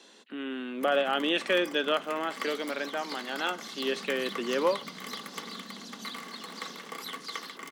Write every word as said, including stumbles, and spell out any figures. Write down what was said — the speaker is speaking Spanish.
Mm, vale, a mí es que de todas formas creo que me renta mañana, si es que te llevo.